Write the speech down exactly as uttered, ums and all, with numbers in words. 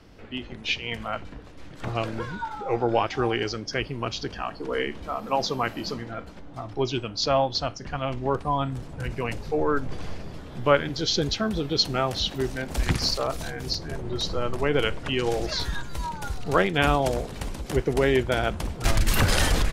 a beefy machine that um, Overwatch really isn't taking much to calculate. Um, it also might be something that uh, Blizzard themselves have to kind of work on uh, going forward. But in just in terms of just mouse movement and, uh, and, and just uh, the way that it feels, right now, with the way that um,